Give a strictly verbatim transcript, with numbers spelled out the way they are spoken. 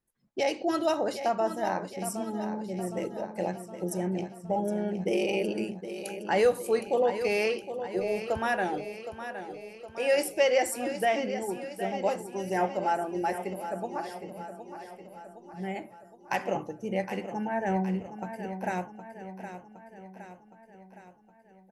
E aí, quando o arroz estava já cozinhando, né, aquele cozinhamento bom dele, aí eu fui e coloquei o camarão. E eu esperei assim uns dez minutos, eu não gosto de cozinhar o camarão demais, porque ele fica borrachudo, né? Aí pronto, eu tirei aquele camarão, aquele prato.